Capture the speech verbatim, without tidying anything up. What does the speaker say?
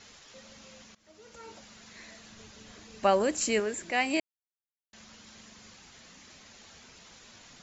Получилось, конечно.